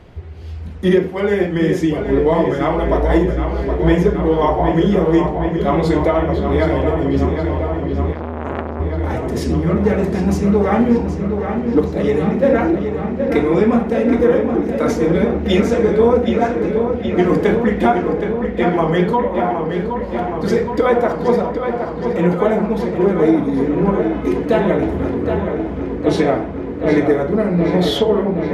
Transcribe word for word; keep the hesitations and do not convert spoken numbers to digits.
Y después le, me decía, pues vamos, me da una patadita. Me dice, pero a mí, estamos sentados en la soledad. Y me dice, a este señor ya le están haciendo daño los talleres literarios. Que no dé más talleres literarios. Está haciendo, piensa que todo es tirarte. Y lo está explicando en mameco. Entonces, todas estas cosas en las cuales uno se puede reír. Y el humor está en la literatura. O sea, la literatura no es solo